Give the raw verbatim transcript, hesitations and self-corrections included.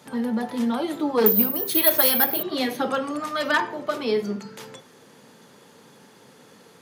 Aí vai bater em nós duas, viu? Mentira, só ia bater em mim, só pra não levar a culpa mesmo.